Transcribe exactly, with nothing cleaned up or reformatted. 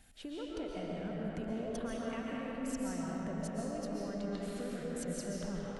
She looked at Edna with the old-time aggravating smile that was always worn into furtherance since her thought.